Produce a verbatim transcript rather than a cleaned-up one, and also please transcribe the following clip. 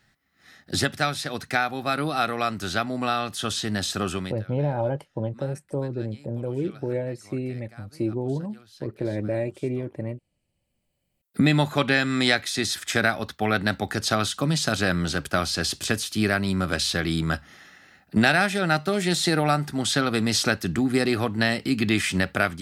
Zeptal se od kávovaru a Roland zamumlal cosi nesrozumitelného. Pues mira, ahora que comentas esto de Nintendo Wii, voy a ver si me consigo uno, porque la verdad he querido tener. Mimochodem, jak jsi včera odpoledne pokecal s komisařem, zeptal se s předstíraným veselím. Narážel na to, že si Roland musel vymyslet důvěryhodné, i když nepravdivé